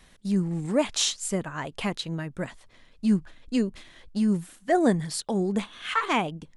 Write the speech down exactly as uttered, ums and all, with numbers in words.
"You wretch," said I, catching my breath. "You, you, you villainous old hag!"